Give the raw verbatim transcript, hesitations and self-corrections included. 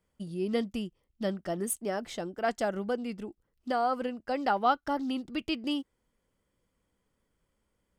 ಏನಂತಿ ನನ್ ಕನಸ್ನ್ಯಾಗ್ ಶಂಕರಾಚಾರ್ರು ಬಂದಿದ್ರು, ನಾ ಅವ್ರನ್ ಕಂಡ್ ಅವಾಕ್ಕಾಗ್ ನಿಂತ್ಬಿಟ್ಟಿದ್ನಿ.